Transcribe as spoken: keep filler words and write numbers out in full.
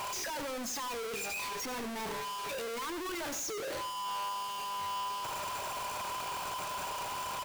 comensales forman el ángulo sur.